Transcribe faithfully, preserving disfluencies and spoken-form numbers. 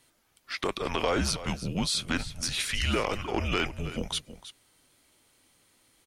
Statt an Reisebüros wenden sich viele an Online-Buchungs-